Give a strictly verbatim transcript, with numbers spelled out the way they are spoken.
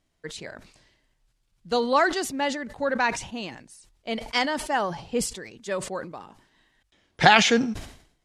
here. The largest measured quarterback's hands in N F L history, Joe Fortenbaugh. Passion,